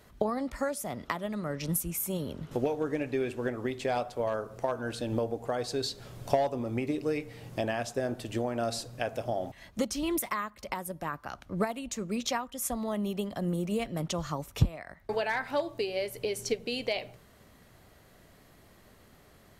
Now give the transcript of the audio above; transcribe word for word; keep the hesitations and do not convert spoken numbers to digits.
or in person at an emergency scene. But what we're going to do is we're going to reach out to our partners in mobile crisis, call them immediately, and ask them to join us at the home. The teams act as a backup, ready to reach out to someone needing immediate mental health care. What our hope is, is to be that